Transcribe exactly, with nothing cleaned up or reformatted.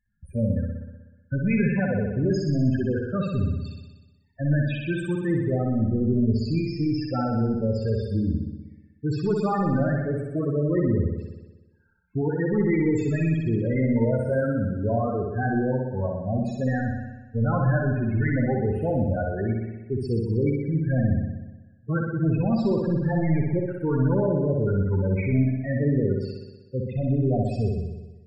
I've made a habit of listening to their customers, and that's just what they've done in building the C C Skywave S S D, the Swiss Army knife of portable radios. For everyday listening to A M or F M in the yard or patio or on a nightstand, without having to drain a mobile phone battery, it's a great companion. But it is also a companion equipped for NOAA weather information and alerts that can be lifesaving.